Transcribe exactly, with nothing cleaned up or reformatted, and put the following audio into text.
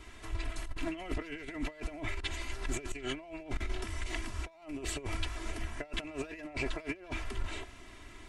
Ну и прибежим по этому затяжному пандусу. Когда-то на заре наших пробегов